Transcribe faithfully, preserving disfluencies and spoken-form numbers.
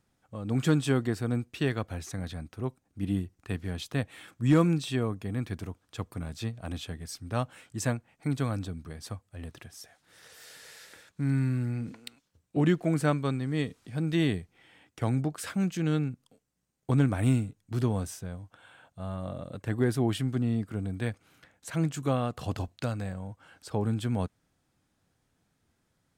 어, 농촌 지역에서는 피해가 발생하지 않도록 미리 대비하시되 위험 지역에는 되도록 접근하지 않으셔야겠습니다. 이상 행정안전부에서 알려드렸어요. 음, 오육공삼 번님이 현디 경북 상주는 오늘 많이 무더웠어요. 어, 대구에서 오신 분이 그러는데 상주가 더 덥다네요. 서울은 좀 어...